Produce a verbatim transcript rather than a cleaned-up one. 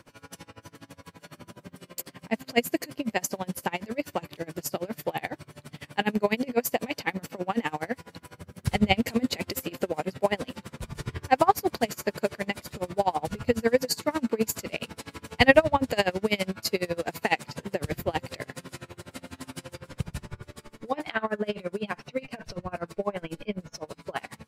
I've placed the cooking vessel inside the reflector of the solar flare, and I'm going to go set my timer for one hour, and then come and check to see if the water's boiling. I've also placed the cooker next to a wall because there is a strong breeze today, and I don't want the wind to affect the reflector. One hour later, we have three cups of water boiling in the solar flare.